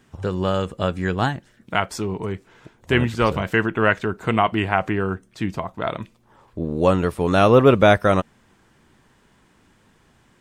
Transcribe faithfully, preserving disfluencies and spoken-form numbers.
the love of your life. Absolutely. Damien Chazelle is my favorite director. Could not be happier to talk about him. Wonderful. Now, a little bit of background on